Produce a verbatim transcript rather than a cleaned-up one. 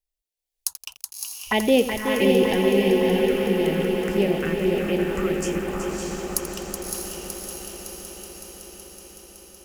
Adek ewi ang'wen mar piero ariyo en protin.